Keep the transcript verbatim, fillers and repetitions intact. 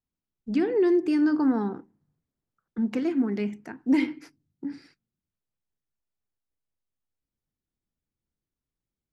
Yo no entiendo como, ¿qué les molesta?